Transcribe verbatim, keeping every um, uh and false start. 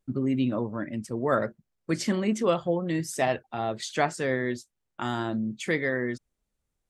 bleeding over into work, which can lead to a whole new set of stressors, um, triggers,